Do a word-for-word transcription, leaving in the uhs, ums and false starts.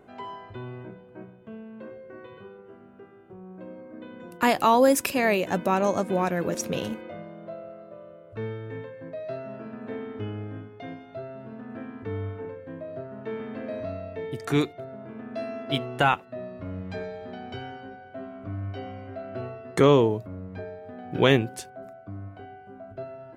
I always carry a bottle of water with me.行く、行った。Go, went.